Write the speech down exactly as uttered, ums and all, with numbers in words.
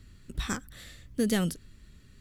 怕。那这样子